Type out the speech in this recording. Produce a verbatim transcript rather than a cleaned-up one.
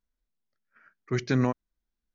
Durch den